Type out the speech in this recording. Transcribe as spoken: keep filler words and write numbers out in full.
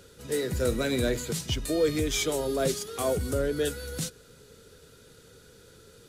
Hey, it's Atlanta Nights. It's your boy here, Sean Lights Out Merriman.